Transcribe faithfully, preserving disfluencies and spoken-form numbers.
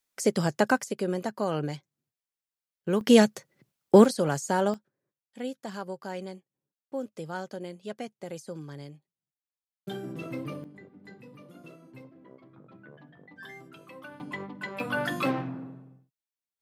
kaksituhattakaksikymmentäkolme. Lukijat Ursula Salo, Riitta Havukainen, Puntti Valtonen ja Petteri Summanen.